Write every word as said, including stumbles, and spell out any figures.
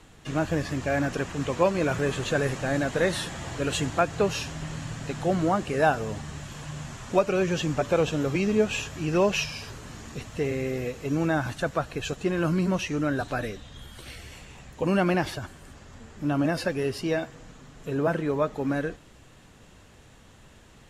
Imágenes en cadena tres punto com y en las redes sociales de Cadena tres de los impactos, de cómo han quedado. Cuatro de ellos impactaron en los vidrios y dos este, en unas chapas que sostienen los mismos y uno en la pared. Con una amenaza, una amenaza que decía: el barrio va a comer